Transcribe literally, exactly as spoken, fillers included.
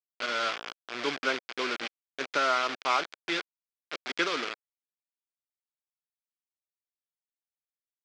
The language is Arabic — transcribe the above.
آه عندهم بلان الدوله دي. انت فعلت فيها قبل كده ولا لا؟